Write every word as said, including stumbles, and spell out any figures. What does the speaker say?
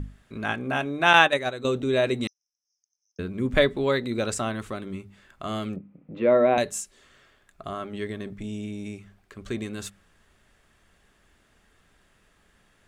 Nah, nah, nah. They gotta go do that again. The new paperwork you gotta sign in front of me. Um, Jarats, um, you're gonna be completing this.